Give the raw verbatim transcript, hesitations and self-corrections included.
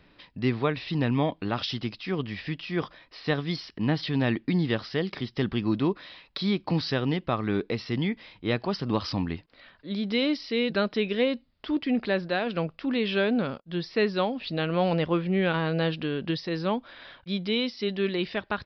dévoile finalement l'architecture du futur service national universel, Christelle Brigodeau, qui est concerné par le S N U et à quoi ça doit ressembler? L'idée, c'est d'intégrer toute une classe d'âge, donc tous les jeunes de seize ans, finalement on est revenu à un âge de, de seize ans. L'idée c'est de les faire partie